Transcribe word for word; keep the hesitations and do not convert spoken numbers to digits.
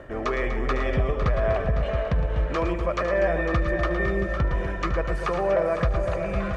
The way you did look at. No need for air, no need to breathe. You got the soil, I got the seed.